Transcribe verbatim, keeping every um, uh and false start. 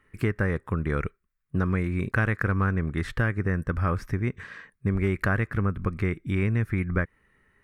ನಿಕೇತಾ ಯಕ್ಕುಂಡಿಯವರು. ನಮ್ಮ ಈ ಕಾರ್ಯಕ್ರಮ ನಿಮಗೆ ಇಷ್ಟ ಆಗಿದೆ ಅಂತ ಭಾವಿಸ್ತೀವಿ. ನಿಮಗೆ ಈ ಕಾರ್ಯಕ್ರಮದ ಬಗ್ಗೆ ಏನೇ ಫೀಡ್ಬ್ಯಾಕ್